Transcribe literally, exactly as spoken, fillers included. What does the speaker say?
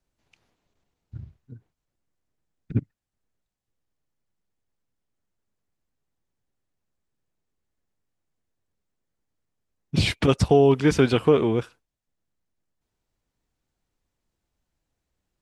Je suis pas trop anglais, ça veut dire quoi? Ouais.